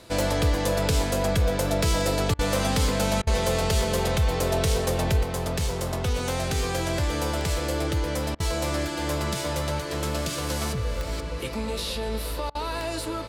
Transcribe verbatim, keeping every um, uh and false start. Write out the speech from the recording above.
Ignition fires will